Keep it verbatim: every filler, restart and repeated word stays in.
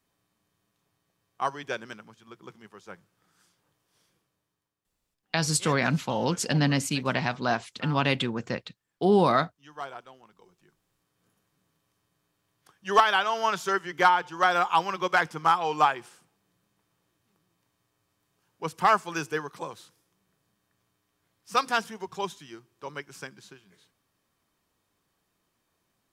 I'll read that in a minute. I want you to look, look at me for a second. As the story unfolds, and then I see what I have left and what I do with it. Or, you're right, I don't want to go with you. You're right, I don't want to serve your God. You're right, I want to go back to my old life. What's powerful is they were close. Sometimes people close to you don't make the same decisions.